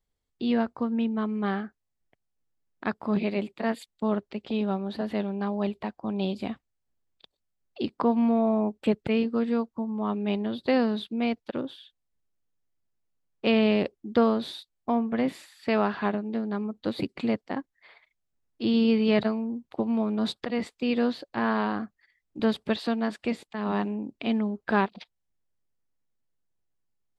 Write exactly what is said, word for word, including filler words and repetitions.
iba con mi mamá a coger el transporte que íbamos a hacer una vuelta con ella. Y como, ¿qué te digo yo? Como a menos de dos metros, eh, dos hombres se bajaron de una motocicleta y dieron como unos tres tiros a dos personas que estaban en un carro.